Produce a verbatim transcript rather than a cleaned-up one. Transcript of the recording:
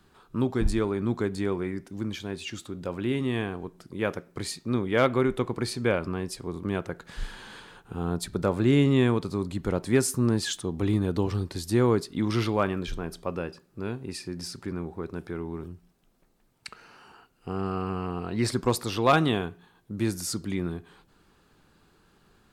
ну-ка делай, ну-ка делай, и вы начинаете чувствовать давление. Вот я так, ну, я говорю только про себя, знаете, вот у меня так, типа давление, вот эта вот гиперответственность, что, блин, я должен это сделать, и уже желание начинает спадать, да, если дисциплина выходит на первый уровень. Если просто желание без дисциплины,